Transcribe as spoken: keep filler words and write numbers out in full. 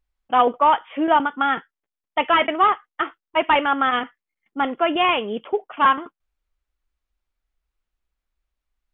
เราก็เชื่อมากๆแต่กลายเป็นว่าอ่ะไปไปมามามันก็แย่อย่างนี้ทุกครั้ง